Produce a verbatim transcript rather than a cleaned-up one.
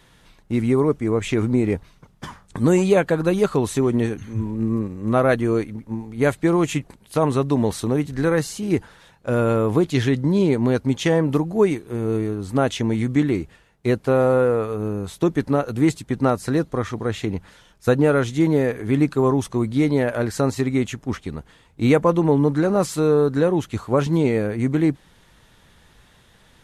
и в Европе, и вообще в мире. Ну и я, когда ехал сегодня на радио, я в первую очередь сам задумался, но ведь для России э, в эти же дни мы отмечаем другой э, значимый юбилей. Это сто пятнадцать, двести пятнадцать лет, прошу прощения, со дня рождения великого русского гения Александра Сергеевича Пушкина. И я подумал, ну для нас, для русских, важнее юбилей